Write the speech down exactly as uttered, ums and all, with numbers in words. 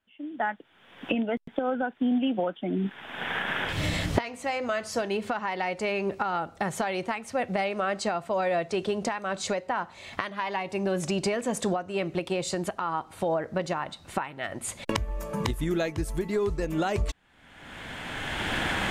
that investors are keenly watching. Thanks very much, Soni, for highlighting, uh, uh, sorry, thanks very much uh, for uh, taking time out, Shweta, and highlighting those details as to what the implications are for Bajaj Finance. If you like this video, then like,